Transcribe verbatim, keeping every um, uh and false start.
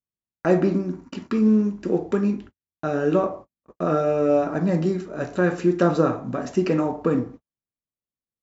I've been keeping to open it a lot. Uh, I mean, I give a try a few times lah, but still cannot open.